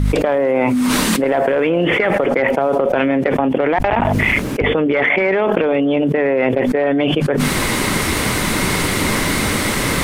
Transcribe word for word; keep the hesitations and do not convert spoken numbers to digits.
de, de la provincia porque ha estado totalmente controlada. Es un viajero proveniente de la Ciudad de México.